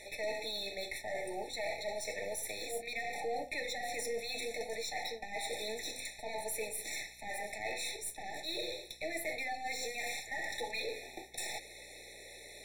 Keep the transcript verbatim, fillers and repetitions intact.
Camp Makefireru, já, já mostrei pra vocês. O Miracu, que eu já fiz um vídeo, então eu vou deixar aqui embaixo o link, como vocês fazem caixas, tá? E eu recebi da lojinha Natui